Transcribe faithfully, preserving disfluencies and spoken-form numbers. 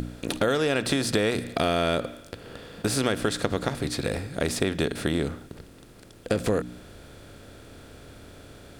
Early on a Tuesday, uh, this is my first cup of coffee today. I saved it for you. Uh, for